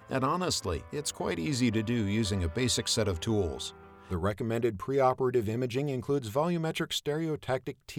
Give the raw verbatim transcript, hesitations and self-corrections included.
And honestly, it's quite easy to do using a basic set of tools. The recommended preoperative imaging includes volumetric stereotactic T